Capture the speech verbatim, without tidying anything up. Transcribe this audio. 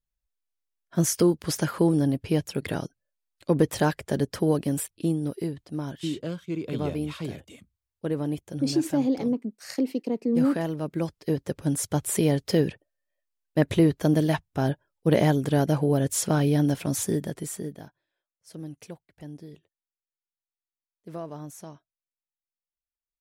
Han stod på stationen i Petrograd och betraktade tågens in- och utmarsch. Det var vinter och det var nittonhundrafemton. Jag själv var blott ute på en spatsertur med plutande läppar och det eldröda håret svajande från sida till sida som en klockpendyl. Det var vad han sa.